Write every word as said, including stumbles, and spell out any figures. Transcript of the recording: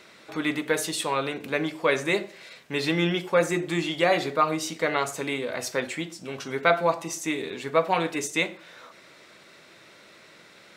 On peut les déplacer sur la, la micro S D, mais j'ai mis une micro S D de deux giga et j'ai pas réussi quand même à installer Asphalt huit, donc je vais pas pouvoir tester, je vais pas pouvoir le tester.